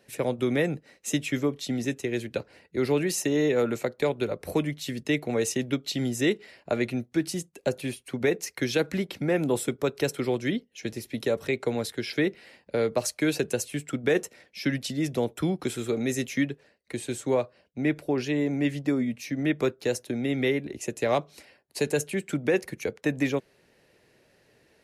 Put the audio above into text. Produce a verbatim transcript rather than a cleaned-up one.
différents domaines si tu veux optimiser tes résultats. Et aujourd'hui, c'est le facteur de la productivité qu'on va essayer d'optimiser avec une petite astuce tout bête que j'applique même dans ce podcast aujourd'hui. Je vais t'expliquer après comment est-ce que je fais euh, parce que cette astuce toute bête, je l'utilise dans tout, que ce soit mes études, que ce soit mes projets, mes vidéos YouTube, mes podcasts, mes mails, et cetera. Cette astuce toute bête que tu as peut-être déjà